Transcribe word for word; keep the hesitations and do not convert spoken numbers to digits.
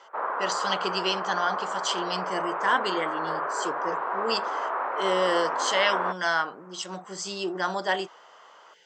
Persone che diventano anche facilmente irritabili all'inizio, per cui, ehm, c'è una diciamo così, una modali